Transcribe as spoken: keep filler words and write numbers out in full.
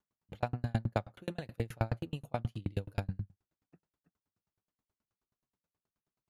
พลังงานกับคลื่นแม่เหล็กไฟฟ้าที่มีความถี่เดียวกัน